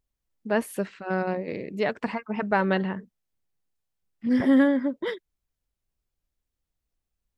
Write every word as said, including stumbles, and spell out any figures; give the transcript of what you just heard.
بس ف دي اكتر حاجة بحب اعملها.